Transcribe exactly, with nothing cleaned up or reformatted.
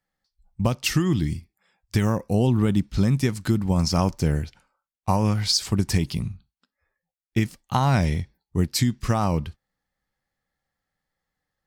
But truly, there are already plenty of good ones out there, ours for the taking. If I were too proud